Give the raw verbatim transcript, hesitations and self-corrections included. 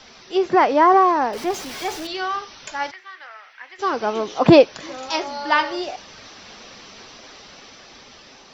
It's like ya lah, that's that's me lor. Like I just wanna I just wanna government. Okay, as bluntly